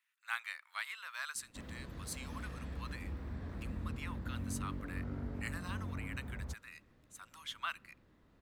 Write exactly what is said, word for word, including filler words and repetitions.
நாங்க வயல்ல வேலை செஞ்சுட்டு பசியோடு வரும்போது நிம்மதியா உட்கார்ந்து சாப்பிட நிழலான ஒரு இடம் கிடைச்சது சந்தோஷமா இருக்கு.